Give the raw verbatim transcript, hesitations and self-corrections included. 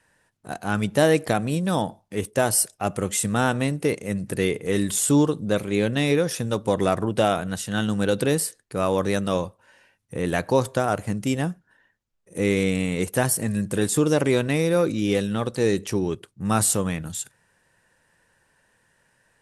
A, a mitad de camino estás aproximadamente entre el sur de Río Negro, yendo por la ruta nacional número tres, que va bordeando eh, la costa argentina. Eh, estás en- entre el sur de Río Negro y el norte de Chubut, más o menos.